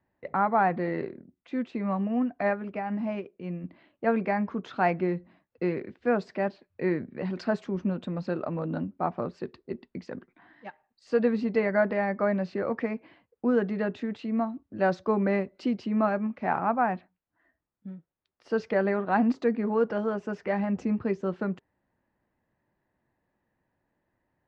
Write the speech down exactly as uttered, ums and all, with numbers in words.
arbejde tyve timer om ugen, og jeg vil gerne have en, jeg vil gerne kunne trække øh, før skat øh, halvtreds tusind ud til mig selv om måneden, bare for at sætte et eksempel. Ja. Så det vil sige, det jeg gør, det er, at jeg går ind og siger, okay, ud af de der tyve timer, lad os gå med ti timer af dem, kan jeg arbejde. Mm. Så skal jeg lave et regnestykke i hovedet, der hedder, så skal jeg have en timepris, der hedder fem